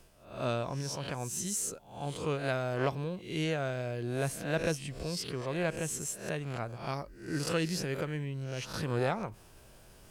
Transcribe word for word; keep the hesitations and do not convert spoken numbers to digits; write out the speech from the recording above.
euh, en mille neuf cent quarante-six entre euh, Lormont et euh, la, la place du Pont, qui est aujourd'hui la place Stalingrad. Alors, le trolleybus avait quand même une image très moderne.